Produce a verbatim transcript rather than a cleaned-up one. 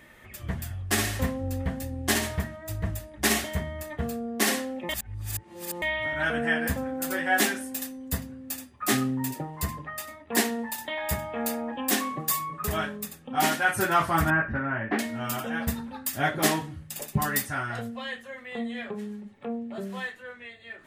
I haven't had it. Have they had this? But uh, that's enough on that tonight. Uh, Echo, party time. Let's play it through me and you. Let's play it through me and you.